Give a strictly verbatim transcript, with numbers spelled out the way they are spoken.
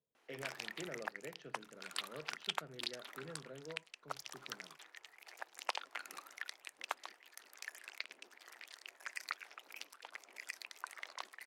En Argentina, los derechos del trabajador y su familia tienen rango constitucional.